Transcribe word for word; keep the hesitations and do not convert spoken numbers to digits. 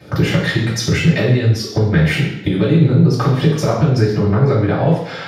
Krieg zwischen Aliens und Menschen. Die Überlebenden des Konflikts rappeln sich nun langsam wieder auf